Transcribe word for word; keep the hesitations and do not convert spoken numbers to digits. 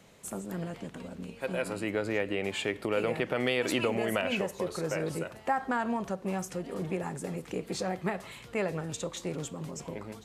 az nem lehet letagadni. Hát ez az igazi egyéniség tulajdonképpen. Igen. Miért idomulj másokhoz? Tehát már mondhatni azt, hogy, hogy világzenét képviselek, mert tényleg nagyon sok stílusban mozgok. Uh-huh.